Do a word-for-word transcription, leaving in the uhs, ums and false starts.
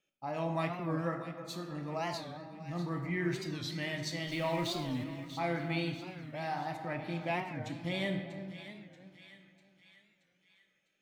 I owe my career, certainly the last number of years, to this man, Sandy Alderson, who hired me uh, after I came back from Japan.